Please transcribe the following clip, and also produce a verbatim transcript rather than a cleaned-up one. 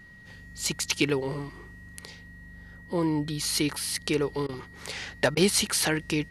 sixty kilo ohm, only six kilo ohm. The basic circuit